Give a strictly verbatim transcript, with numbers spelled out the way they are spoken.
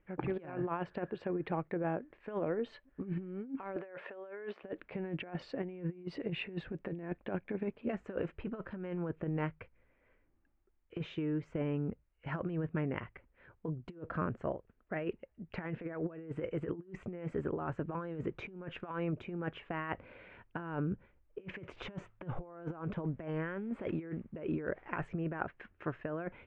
Talked to yeah. Our last episode, we talked about fillers. Mm-hmm. Are there fillers that can address any of these issues with the neck, Doctor Vicki? Yes. Yeah, so if people come in with the neck issue saying, help me with my neck, we'll do a consult, right? Try and figure out what is it. Is it looseness? Is it loss of volume? Is it too much volume, too much fat? Um, if it's just the horizontal bands that you're that you're asking me about f- for filler,